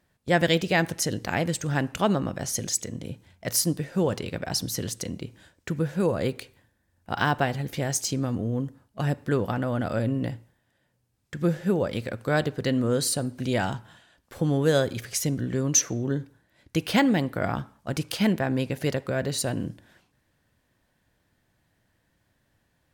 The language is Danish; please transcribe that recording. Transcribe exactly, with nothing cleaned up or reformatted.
Jeg vil rigtig gerne fortælle dig, hvis du har en drøm om at være selvstændig, at sådan behøver det ikke at være som selvstændig. Du behøver ikke at arbejde halvfjerds timer om ugen og have blå render under øjnene. Du behøver ikke at gøre det på den måde, som bliver promoveret i for eksempel Løvens Hule. Det kan man gøre, og det kan være mega fedt at gøre det sådan.